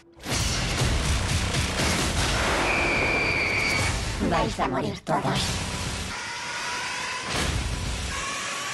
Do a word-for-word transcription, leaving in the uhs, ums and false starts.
Vais a morir todos.